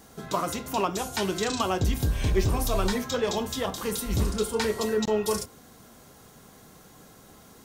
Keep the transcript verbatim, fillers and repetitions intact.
Parasites font la merde, on devient maladif. Et je pense à la mif, je dois les rendre fiers, précis, je vise le sommet comme les Mongols.